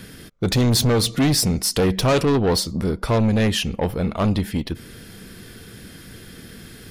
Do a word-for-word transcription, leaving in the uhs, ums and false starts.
The team's most recent state title was the culmination of an undefeated